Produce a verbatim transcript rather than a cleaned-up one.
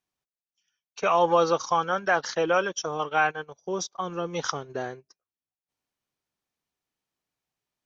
که آوازخوانان در خلال چهار قرن نخست آن را می‌خواندند